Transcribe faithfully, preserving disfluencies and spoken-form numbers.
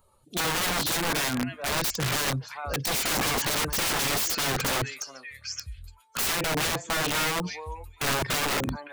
Well, what I was doing, I used to have a different mentality. I used to kind of fight away for a job and kind of